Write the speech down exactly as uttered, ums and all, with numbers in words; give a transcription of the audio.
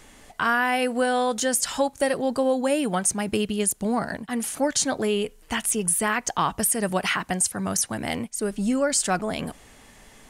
I will just hope that it will go away once my baby is born. Unfortunately, that's the exact opposite of what happens for most women. So if you are struggling,